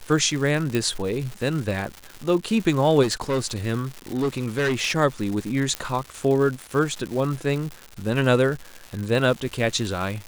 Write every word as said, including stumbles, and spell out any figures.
for she ran this way, then that, though keeping always close to him, looking very sharply with ears cocked forward first at one thing, then another, and then up to catch his eye.